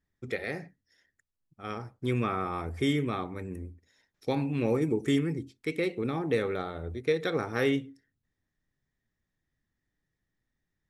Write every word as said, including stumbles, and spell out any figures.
tuổi trẻ. Ờ, nhưng mà khi mà mình qua mỗi bộ phim ấy, thì cái kết của nó đều là cái kết rất là hay.